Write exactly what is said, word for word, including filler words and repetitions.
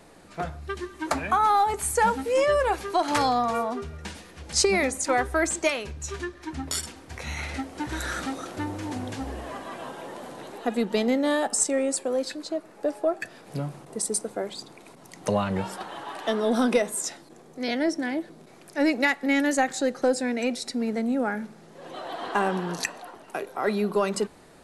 Oh, it's so beautiful. Cheers to our first date. Have you been in a serious relationship before? No. This is the first. The longest. And the longest. Nana's nice. I think Na Nana's actually closer in age to me than you are. Um, are you going to